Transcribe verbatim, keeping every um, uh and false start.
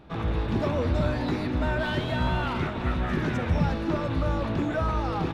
Dans l'Himalaya, je te vois comme un boulard.